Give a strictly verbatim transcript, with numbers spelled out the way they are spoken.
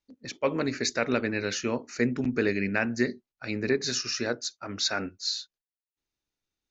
Es pot manifestar la veneració fent un pelegrinatge a indrets associats amb sants.